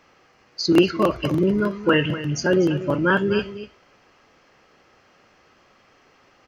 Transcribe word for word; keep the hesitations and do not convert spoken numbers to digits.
Su hijo Edmundo fue el responsable de informarle